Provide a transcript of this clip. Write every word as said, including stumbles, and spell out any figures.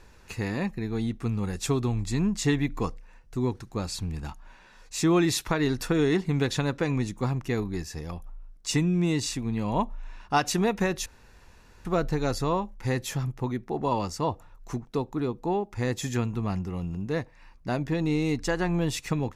그리고 이쁜 노래 조동진 제비꽃 두 곡 듣고 왔습니다. 시월 이십팔일 토요일 인백션의 백뮤직과 함께하고 계세요. 진미애 씨군요. 아침에 배추밭에 가서 배추 한 포기 뽑아와서 국도 끓였고 배추전도 만들었는데 남편이 짜장면 시켜 먹